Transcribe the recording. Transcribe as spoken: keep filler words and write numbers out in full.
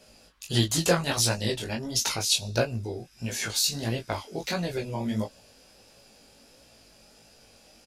Les dix dernières années de l'administration d'Anne Bot ne furent signalées par aucun événement mémorable.